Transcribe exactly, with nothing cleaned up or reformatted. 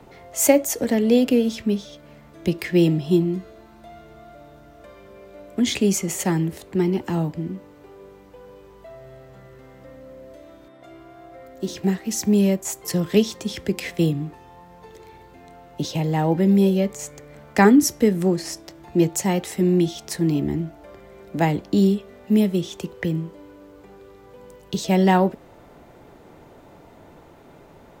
setz oder lege ich mich bequem hin und schließe sanft meine Augen. Ich mache es mir jetzt so richtig bequem. Ich erlaube mir jetzt ganz bewusst, mir Zeit für mich zu nehmen, weil ich mir wichtig bin. Ich erlaube